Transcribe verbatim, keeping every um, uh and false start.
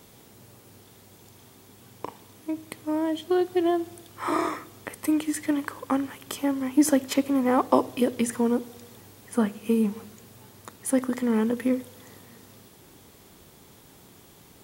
Oh my gosh, look at him. I think he's gonna go on my camera. He's like checking it out. Oh, yep, he's going up. He's like, hey. He's like looking around up here.